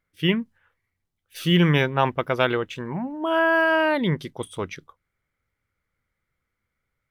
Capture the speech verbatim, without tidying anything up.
фильм. В фильме нам показали очень маленький кусочек